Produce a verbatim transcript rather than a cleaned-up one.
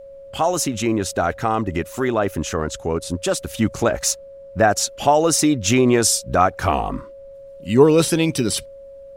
policy genius dot com to get free life insurance quotes in just a few clicks. That's policy genius dot com. You're listening to the